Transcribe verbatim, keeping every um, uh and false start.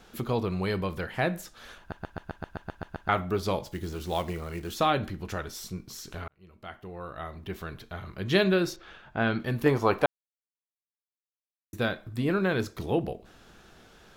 difficult and way above their heads have results because there's lobbying on either side and people try to uh, you know backdoor um, different um, agendas um, and things like that. That the internet is global.